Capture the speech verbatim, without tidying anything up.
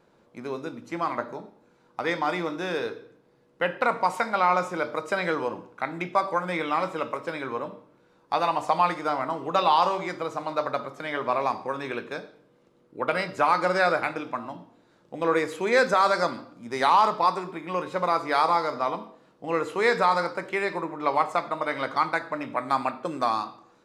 இது வந்து நிச்சயமாக நடக்கும். அதே மாதிரி வந்து பெற்ற பசங்களால் சில பிரச்சனைகள் வரும். கண்டிப்பாக குழந்தைகள்னால சில பிரச்சனைகள் வரும். அதை நம்ம சமாளிக்க தான் வேணும். உடல் ஆரோக்கியத்தில் சம்மந்தப்பட்ட பிரச்சனைகள் வரலாம் குழந்தைகளுக்கு. உடனே ஜாகிரதையாக அதை ஹேண்டில் பண்ணணும். உங்களுடைய சுய ஜாதகம் இதை யார் பார்த்துக்கிட்டு இருக்கீங்களோ, ரிஷபராசி யாராக இருந்தாலும் உங்களுடைய சுய ஜாதகத்தை கீழே கொடுக்கப்பட்டுள்ள வாட்ஸ்அப் நம்பரை எங்களை கான்டாக்ட் பண்ணி பண்ணால் மட்டும்தான்